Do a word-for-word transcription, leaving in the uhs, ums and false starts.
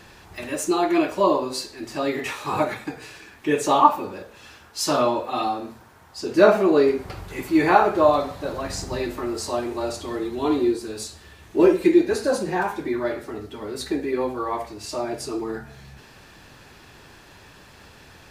and it's not going to close until your dog gets off of it. So, um, so definitely, if you have a dog that likes to lay in front of the sliding glass door and you want to use this, what you can do, this doesn't have to be right in front of the door. This can be over off to the side somewhere.